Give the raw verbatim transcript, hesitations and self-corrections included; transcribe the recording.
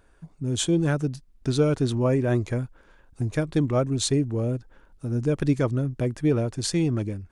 No sooner had the deserters weighed anchor than Captain Blood received word that the Deputy Governor begged to be allowed to see him again.